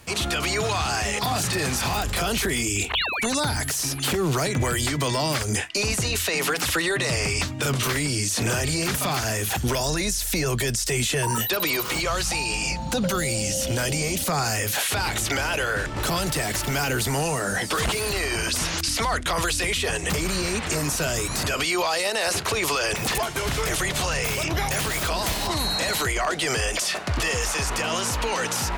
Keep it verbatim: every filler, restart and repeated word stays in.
H W I, Austin's Hot Country. Relax. You're right where you belong. Easy favorites for your day. The Breeze ninety-eight point five, Raleigh's feel-good station. W B R Z. The Breeze ninety-eight point five. Facts matter. Context matters more. Breaking news. Smart conversation. eighty-eight Insight. W I N S Cleveland. Every play. Every call. Every argument. This is Dallas Sports.